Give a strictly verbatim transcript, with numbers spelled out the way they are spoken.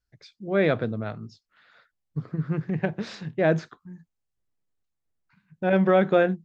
way up in the mountains. yeah. yeah, it's I'm Brooklyn.